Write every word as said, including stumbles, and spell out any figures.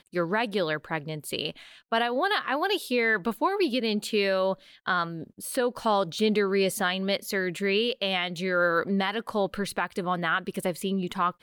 your regular pregnancy. But I want to I want to hear, before we get into um, so-called gender reassignment surgery and your medical perspective on that, because I've seen you talk